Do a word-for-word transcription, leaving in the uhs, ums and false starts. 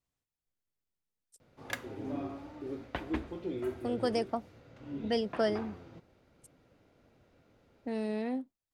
उनको देखो। बिल्कुल। हम्म।